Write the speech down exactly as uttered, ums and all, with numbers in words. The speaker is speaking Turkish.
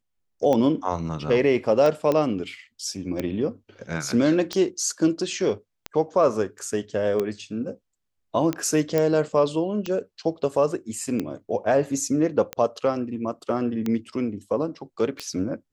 Onun Anladım. çeyreği kadar falandır Silmarillion. Evet. Silmarillion'daki sıkıntı şu. Çok fazla kısa hikaye var içinde. Ama kısa hikayeler fazla olunca çok da fazla isim var. O elf isimleri de Patrandil, Matrandil, Mitrundil falan çok garip isimler.